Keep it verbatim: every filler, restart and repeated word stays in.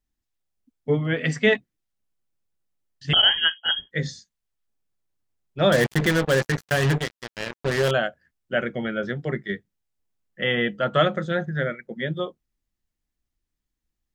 Pues, es que, sí, es, no, es que me parece extraño que, que me hayas podido la, la recomendación porque eh, a todas las personas que se la recomiendo,